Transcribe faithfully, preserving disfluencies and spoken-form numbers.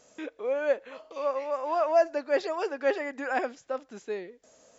wait wait what what what's the question what's the question dude I have stuff to say